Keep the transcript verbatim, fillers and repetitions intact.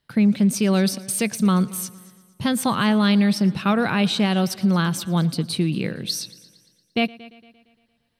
Cream concealers, six months. Pencil eyeliners and powder eyeshadows can last one to two years. Back